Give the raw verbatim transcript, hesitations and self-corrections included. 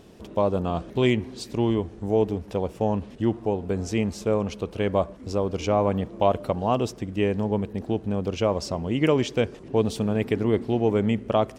Pada na plin, struju, vodu, telefon, jupol, benzin, sve ono što treba za održavanje Parka mladosti, gdje nogometni klub ne održava samo igralište. U odnosu na neke druge klubove mi praktično